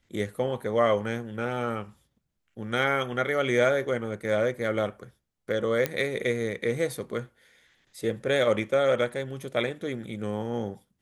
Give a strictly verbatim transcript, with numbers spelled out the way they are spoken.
Y es como que, wow, una, una, una, una rivalidad de, bueno, de que da de qué hablar, pues. Pero es, es, es- es eso, pues. Siempre, ahorita la verdad que hay mucho talento y, y no.